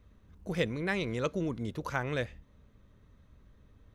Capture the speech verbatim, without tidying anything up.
กูเห็นมึงนั่งอย่างนี้แล้วกูหงุดหงิดทุกครั้งเลย